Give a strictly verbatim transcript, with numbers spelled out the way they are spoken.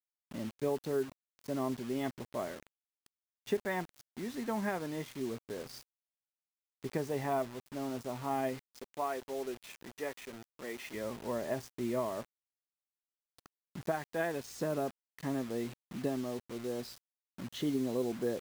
and filtered, sent on to the amplifier. Chip amps usually don't have an issue with this because they have what's known as a high supply voltage rejection ratio, or S V R. In fact, I had to set up kind of a demo for this. I'm cheating a little bit.